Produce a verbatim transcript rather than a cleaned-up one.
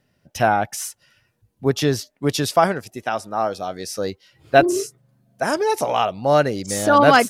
tax, which is which is five hundred fifty thousand dollars. Obviously, that's I mean that's a lot of money, man. So that's, much